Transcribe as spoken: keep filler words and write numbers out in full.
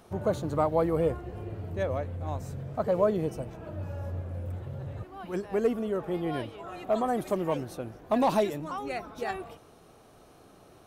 Questions about why you're here? Yeah, right, ask. Okay, why are you here today? We're, we're leaving the European Union. Uh, my name's Tommy Robinson. I'm not hating. Yeah, yeah.